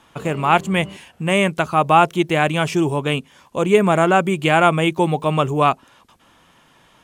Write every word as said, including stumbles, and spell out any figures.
आखिर मार्च में नए इंतखाबात की तैयारियां शुरू हो गईं और ये मरहला भी ग्यारह मई को मुकम्मल हुआ।